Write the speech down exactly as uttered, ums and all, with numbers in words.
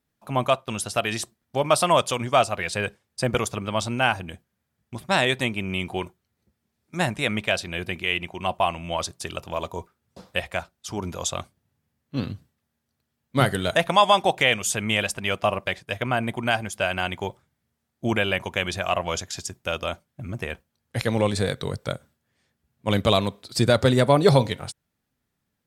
Mä oon kattonut sitä sarjaa, siis voin mä sanoa, että se on hyvä sarja se, sen perusteella, mitä mä oon sen nähnyt. Mutta mä en jotenkin niin kuin, mä en tiedä mikä siinä jotenkin ei niin kuin napannut mua sit sillä tavalla kuin ehkä suurinta osaa. Hmm. Mä kyllä. Ehkä mä oon vaan kokenut sen mielestäni jo tarpeeksi. Ehkä mä en niin kuin nähnyt sitä enää niin kuin uudelleen kokemisen arvoiseksi sitten jotain. En mä tiedä. Ehkä mulla oli se etu, että mä olin pelannut sitä peliä vaan johonkin asti.